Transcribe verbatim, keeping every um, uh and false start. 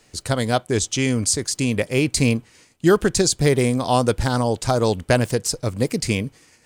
is coming up this June sixteenth to eighteenth. You're participating on the panel titled Benefits of Nicotine.